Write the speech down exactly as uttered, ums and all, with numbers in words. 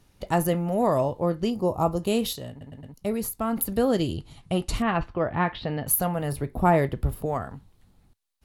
as a moral or legal obligation, a responsibility, a task or action that someone is required to perform.